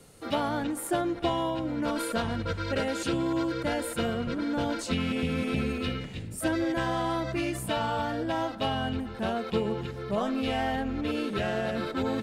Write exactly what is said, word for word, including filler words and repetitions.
Van sem polno san, prežute sem noči, sem napisala van, kako po njem mi je hudo.